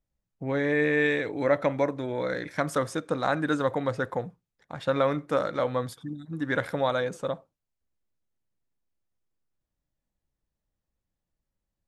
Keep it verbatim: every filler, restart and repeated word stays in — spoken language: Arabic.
و... ورقم برضو الخمسة والستة اللي عندي لازم أكون ماسكهم، عشان لو أنت لو ممسوكين عندي بيرخموا عليا الصراحة.